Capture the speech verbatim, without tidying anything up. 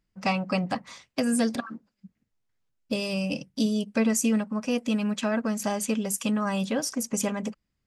acá en cuenta. Ese es el trabajo. Eh, y, pero sí, uno como que tiene mucha vergüenza de decirles que no a ellos, que especialmente